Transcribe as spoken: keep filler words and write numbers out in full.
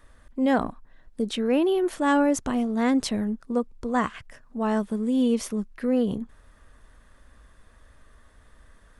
No, the geranium flowers by a lantern look black, while the leaves look green.